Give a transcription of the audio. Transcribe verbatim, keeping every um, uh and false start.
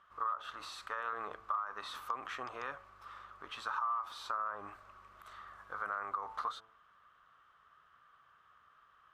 we're actually scaling it by this function here, which is a half sine of an angle plus